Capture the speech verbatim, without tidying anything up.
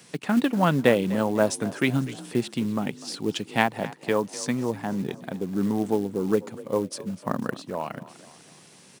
I counted one day no less than three hundred fifty mice which a cat had killed single-handed at the removal of a rick of oats in a farmer's yard.